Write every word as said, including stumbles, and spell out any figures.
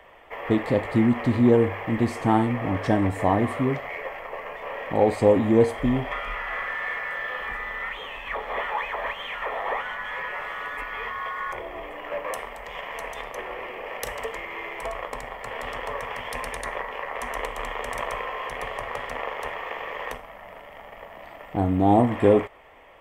big activity here in this time on channel five here. Also U S B. And now we go